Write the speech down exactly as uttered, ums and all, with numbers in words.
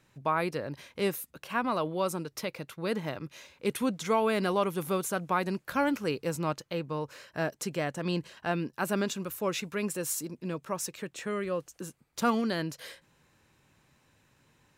Biden, if Kamala was on the ticket with him, it would draw in a lot of the votes that Biden currently is not able uh, to get. I mean, um, as I mentioned before, she brings this, you know, prosecutorial t- tone and